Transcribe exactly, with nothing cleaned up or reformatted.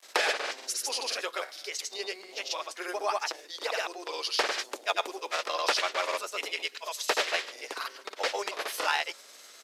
Слушай, как есть, не, не, нечего скрывать. Я буду жить, я буду продолжать бороться с ними, никто все найдет.